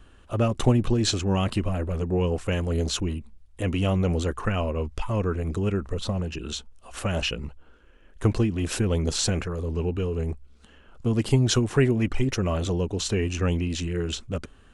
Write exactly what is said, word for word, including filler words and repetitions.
About twenty places were occupied by the royal family and suite, and beyond them was a crowd of powdered and glittered personages of fashion, completely filling the center of the little building, though the king so frequently patronized the local stage during these years that